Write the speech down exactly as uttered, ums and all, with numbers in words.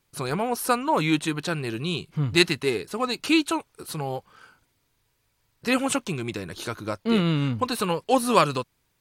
その山本さんの YouTube チャンネルに出てて、うん、そこでケイチョンそのテレフォンショッキングみたいな企画があって、うんうんうん、本当にそのオズワルド